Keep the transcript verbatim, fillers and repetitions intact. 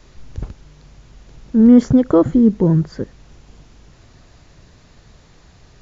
мясников японцы